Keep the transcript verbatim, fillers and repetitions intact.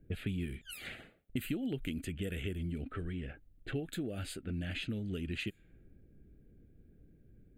for you. If you're looking to get ahead in your career, talk to us at the National Leadership